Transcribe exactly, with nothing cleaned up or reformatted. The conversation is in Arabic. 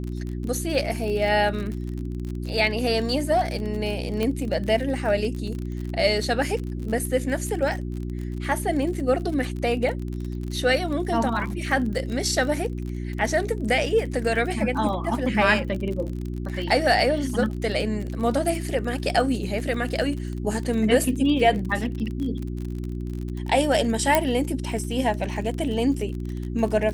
بصي هي يعني هي ميزة ان ان انتي بقى الدايرة اللي حواليكي آه، شبهك، بس في نفس الوقت حاسة ان انتي برضو محتاجة شوية ممكن طبعا. تعرفي حد مش شبهك عشان تبدأي تجربي حاجات اه جديدة في اخد معاه الحياة. التجربة دي صحيح. ايوه ايوه انا بالظبط، لان الموضوع ده هيفرق معاكي قوي، هيفرق معاكي قوي حاجات وهتنبسطي كتير بجد. حاجات كتير ايوه المشاعر اللي انتي بتحسيها في الحاجات اللي انتي ما